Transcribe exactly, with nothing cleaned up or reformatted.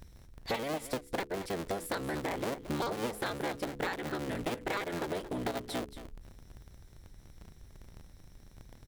Hellenistic ప్రపంచంతో సంబంధాలు మౌర్య సామ్రాజ్యం ప్రారంభం నుండి ప్రారంభమై ఉండవచ్చు.